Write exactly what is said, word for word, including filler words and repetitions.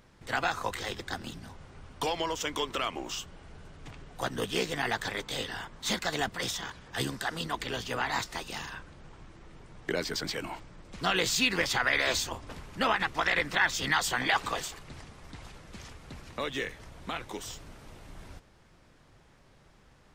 Trabajo que hay de camino. ¿Cómo los encontramos? Cuando lleguen a la carretera, cerca de la presa, hay un camino que los llevará hasta allá. Gracias, anciano. No les sirve saber eso. No van a poder entrar si no son locos. Oye, Marcus.